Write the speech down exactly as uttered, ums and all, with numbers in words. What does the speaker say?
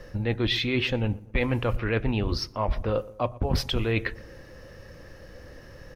negotiation and payment of revenues of the apostolic